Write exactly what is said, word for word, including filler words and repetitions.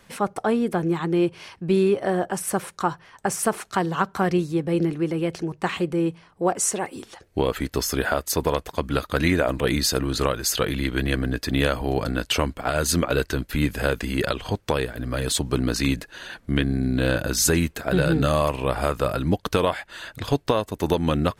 أيضا يعني بالصفقة الصفقة العقارية بين الولايات المتحدة وإسرائيل. وفي تصريحات صدرت قبل قليل عن رئيس الوزراء الإسرائيلي بنيامين نتنياهو أن ترامب عازم على تنفيذ هذه الخطة، يعني ما يصب المزيد من الزيت على م- نار هذا المقترح. الخطة تتضمن نقل